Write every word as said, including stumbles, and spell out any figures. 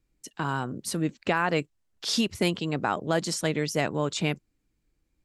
Um, so we've got to keep thinking about legislators that will champion